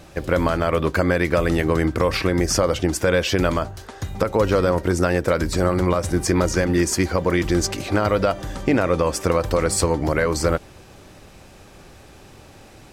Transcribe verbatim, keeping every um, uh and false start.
prema narodu Kamerigal i njegovim prošlim i sadašnjim starešinama. Također odajemo priznanje tradicionalnim vlasnicima zemlje i svih aboriđinskih naroda i naroda ostrva Torresovog Moreuza.